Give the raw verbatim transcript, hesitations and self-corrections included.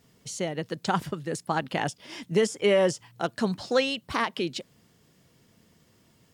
said at the top of this podcast, this is a complete package.